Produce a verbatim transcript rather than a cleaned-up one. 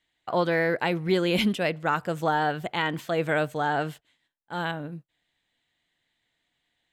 older, I really enjoyed Rock of Love and Flavor of Love. Um,